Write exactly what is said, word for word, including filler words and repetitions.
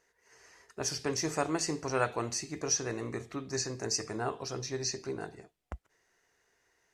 La suspensió ferma s'imposarà quan sigui procedent en virtut de sentència penal o sanció disciplinària.